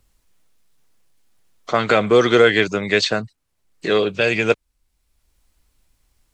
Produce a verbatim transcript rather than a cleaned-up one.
Kankam Burger'a girdim geçen. Ya, belgeler